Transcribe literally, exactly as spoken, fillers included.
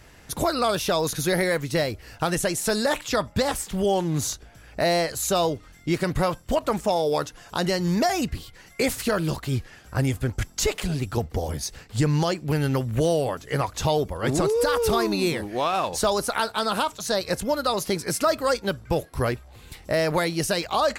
There's quite a lot of shows because we're here every day, and they say select your best ones uh, so you can put them forward, and then maybe, if you're lucky and you've been particularly good boys, you might win an award in October, right? Ooh, so it's that time of year. Wow. So it's, and I have to say, it's one of those things, it's like writing a book, right? Uh, where you say, I,